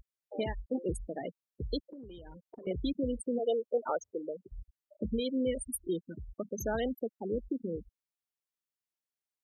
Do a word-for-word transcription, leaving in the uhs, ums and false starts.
Herr in Österreich. Ich bin Lea, Palliativmedizinerin in Ausbildung. Und neben mir ist Eva, Professorin für Palliativmedizin.